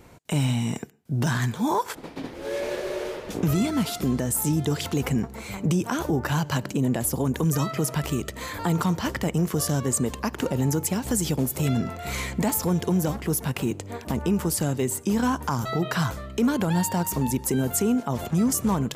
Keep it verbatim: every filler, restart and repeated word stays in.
Äh, Bahnhof? Wir möchten, dass Sie durchblicken. Die A O K packt Ihnen das Rundum-Sorglos-Paket. Ein kompakter Infoservice mit aktuellen Sozialversicherungsthemen. Das Rundum-Sorglos-Paket. Ein Infoservice Ihrer A O K. Immer donnerstags um siebzehn Uhr zehn auf News neunundachtzig.